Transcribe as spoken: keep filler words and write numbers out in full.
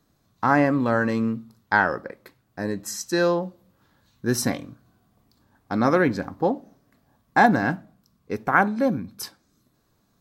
I am learning Arabic, and it's still the same. Another example, أنا اتعلمت.